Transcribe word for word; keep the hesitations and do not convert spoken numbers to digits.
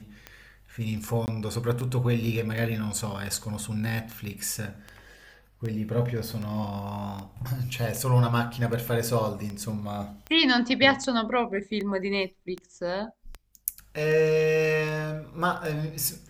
fino in fondo, soprattutto quelli che magari non so, escono su Netflix, quelli proprio sono, cioè, solo una macchina per fare soldi, insomma. Sì, non ti piacciono proprio i film di Netflix? Eh, ma eh, s-